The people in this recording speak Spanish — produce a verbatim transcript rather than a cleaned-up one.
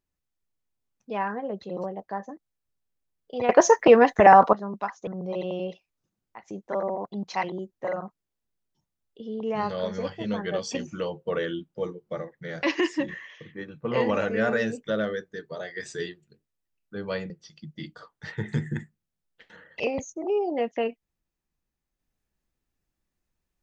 Ya me lo llevo a la casa. Y la cosa es que yo me esperaba pues un pastel de así todo hinchadito. Y la No, me cosa es que imagino que cuando no se infló por el polvo para hornear, sí, porque el polvo para hornear es sí, claramente para que se infle. Lo imagino chiquitico. es sí, en efecto.